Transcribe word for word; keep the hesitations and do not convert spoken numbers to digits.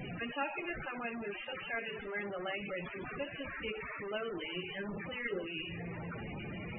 When talking to someone who has just started to learn the language, it's good to speak slowly and clearly.